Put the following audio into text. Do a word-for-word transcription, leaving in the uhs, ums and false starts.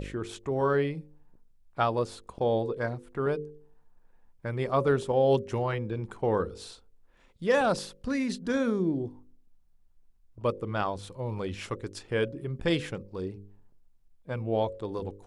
It's your story, Alice called after it, and the others all joined in chorus. Yes, please do. But the mouse only shook its head impatiently and walked a little